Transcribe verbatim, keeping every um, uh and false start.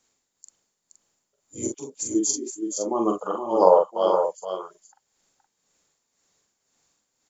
ютуб включи включи романа караулова плавать плавать